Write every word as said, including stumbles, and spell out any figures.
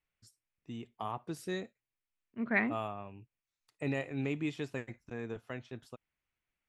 the opposite. Okay. Um, and, and maybe it's just like the, the friendships like